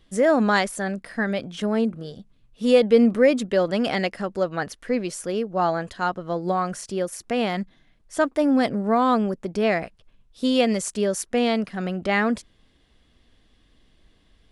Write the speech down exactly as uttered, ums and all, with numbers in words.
Still, my son Kermit joined me. He had been bridge building, and a couple of months previously, while on top of a long steel span, something went wrong with the derrick. He and the steel span coming down